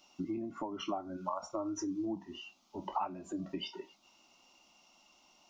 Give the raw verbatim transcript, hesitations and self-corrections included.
Die Ihnen vorgeschlagenen Maßnahmen sind mutig und alle sind wichtig.